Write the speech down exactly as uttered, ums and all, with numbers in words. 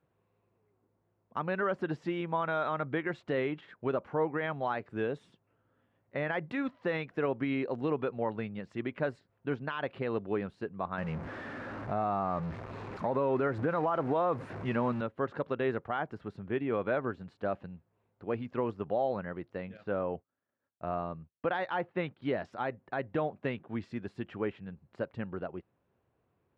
I'm interested to see him on a on a bigger stage with a program like this. And I do think there will be a little bit more leniency because there's not a Caleb Williams sitting behind him. Um, although there's been a lot of love, you know, in the first couple of days of practice with some video of Evers and stuff and the way he throws the ball and everything. Yeah. So, um, but I, I think, yes, I, I don't think we see the situation in September that we